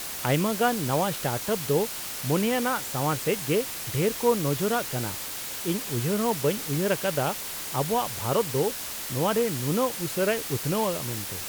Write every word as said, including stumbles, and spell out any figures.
ᱟᱭᱢᱟᱜᱟᱱ ᱱᱟᱣᱟ ᱥᱴᱟᱨᱴᱟᱯ ᱫᱚ ᱢᱚᱱᱮᱭᱟᱱᱟᱜ ᱥᱟᱣᱟᱨ ᱥᱮᱡ ᱜᱮ ᱰᱷᱮᱨ ᱠᱚ ᱱᱚᱡᱚᱨᱟᱜ ᱠᱟᱱᱟ ! ᱤᱧ ᱩᱭᱦᱟᱹᱨ ᱦᱚᱸ ᱵᱟᱹᱧ ᱩᱭᱦᱟᱹᱨ ᱟᱠᱟᱫᱟ ᱟᱵᱚᱣᱟᱜ ᱵᱷᱟᱨᱚᱛ ᱫᱚ ᱱᱚᱣᱟᱨᱮ ᱱᱩᱱᱟᱹᱜ ᱩᱥᱟᱹᱨᱟᱭ ᱩᱛᱱᱟᱹᱣᱼᱟ ᱢᱮᱱᱛᱮ ᱾